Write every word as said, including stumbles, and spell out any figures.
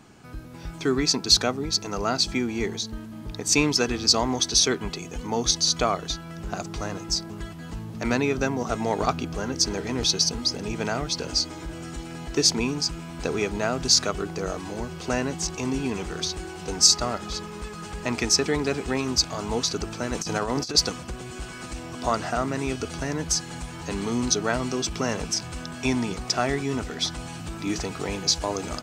Through recent discoveries in the last few years, it seems that it is almost a certainty that most stars have planets, and many of them will have more rocky planets in their inner systems than even ours does. This means that we have now discovered there are more planets in the universe than stars, and considering that it rains on most of the planets in our own system, upon how many of the planets and moons around those planets in the entire universe do you think rain is falling on?